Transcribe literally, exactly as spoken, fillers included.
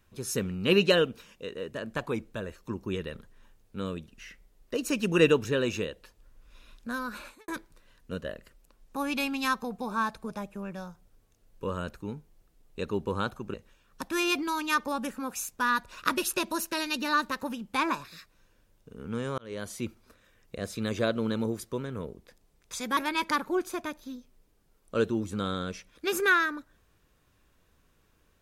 Tě jsem neviděl, takovej pelech kluku jeden. No vidíš, teď se ti bude dobře ležet. No, no tak. Povídej mi nějakou pohádku, taťuldo. Pohádku? Jakou pohádku bude? A to je jedno, nějakou, abych mohl spát, abych z té postele nedělal takový pelech. No jo, ale já si, já si na žádnou nemohu vzpomenout. Třeba Červené Karkulce, tatí. Ale to už znáš. Neznám.